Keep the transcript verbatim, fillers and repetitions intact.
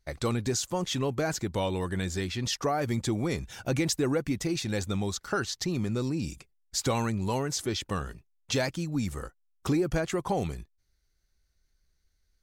Act on a dysfunctional basketball organization striving to win against their reputation as the most cursed team in the league. Starring Lawrence Fishburne, Jackie Weaver, Cleopatra Coleman,